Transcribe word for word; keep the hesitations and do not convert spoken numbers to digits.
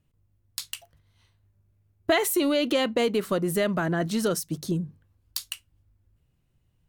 Person wey get birthday for December na Jesus pikin.